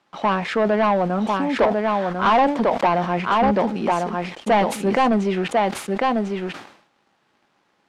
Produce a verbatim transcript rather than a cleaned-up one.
话说的让我能听懂，阿拉特大的话是听懂的意思。在词干的基础，在词干的基础。